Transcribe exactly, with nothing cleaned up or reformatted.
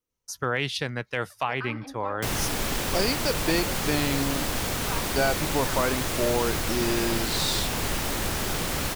aspiration that they're fighting towards. I think the big thing that people are fighting for is